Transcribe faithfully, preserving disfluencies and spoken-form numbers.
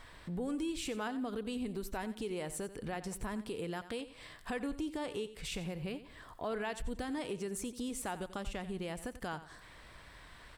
بوندی شمال مغربی ہندوستان کی ریاست راجستھان کے علاقے ہڈوتی کا ایک شہر ہے اور راجپوتانہ ایجنسی کی سابقہ شاہی ریاست کا